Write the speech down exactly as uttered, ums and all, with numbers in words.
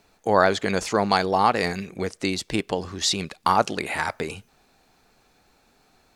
or I was going to throw my lot in with these people who seemed oddly happy.